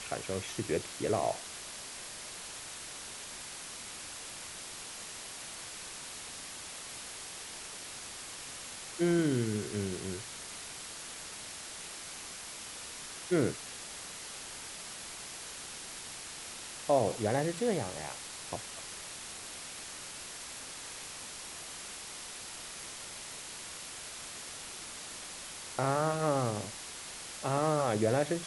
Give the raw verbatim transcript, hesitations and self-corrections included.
产生视觉疲劳。嗯嗯嗯嗯，哦，原来是这样呀。好，啊啊，原来是